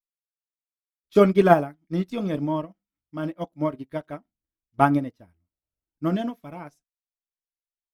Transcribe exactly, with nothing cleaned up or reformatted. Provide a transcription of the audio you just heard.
Chon Gilala, ne nitie ong'er moro mane ok mor gi kaka bang'e ne chalo. Noneno faras